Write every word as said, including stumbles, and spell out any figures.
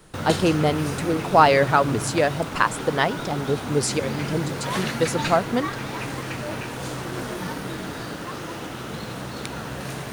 I came then to inquire how Monsieur had passed the night, and if Monsieur intended to keep this apartment.